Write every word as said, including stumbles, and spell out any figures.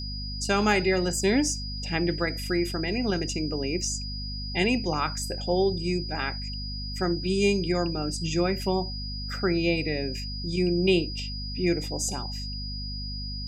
So, my dear listeners, time to break free from any limiting beliefs, any blocks that hold you back from being your most joyful, creative, unique, beautiful self.